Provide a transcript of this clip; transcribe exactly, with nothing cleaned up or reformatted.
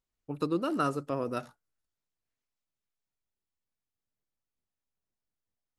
Computador da NASA para rodar.